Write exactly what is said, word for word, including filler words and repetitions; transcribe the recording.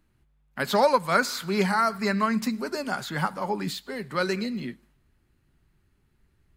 It's all of us. We have the anointing within us. We have the Holy Spirit dwelling in you.